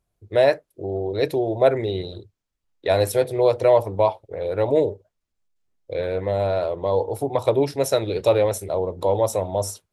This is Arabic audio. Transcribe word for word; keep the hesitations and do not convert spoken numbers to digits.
مات ولقيته مرمي. يعني سمعت ان هو اترمى في البحر، آه، رموه. آه، ما ما ما خدوش مثلا لايطاليا مثلا او رجعوه مثلا مصر.